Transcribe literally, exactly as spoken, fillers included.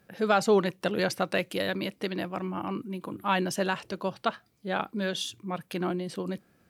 hyvä suunnittelu ja strategia ja miettiminen varmaan on niin kuin aina se lähtökohta ja myös markkinoinnin suunnittelu